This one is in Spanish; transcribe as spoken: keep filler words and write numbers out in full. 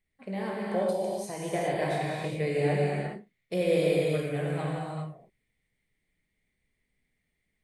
Que nada, post salir a la calle es lo ideal, eh, porque no nos damos